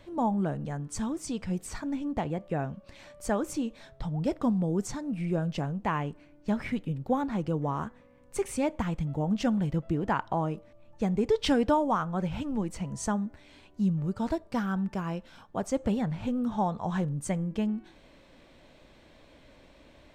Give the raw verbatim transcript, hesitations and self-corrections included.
望良人就好似佢親兄弟一樣，就好似同一個母親乳養長大，有血緣關係嘅話，即使喺大庭廣眾嚟到表達愛，人哋都最多話我哋兄妹情深，而唔會覺得尷尬或者俾人輕看我係唔正經。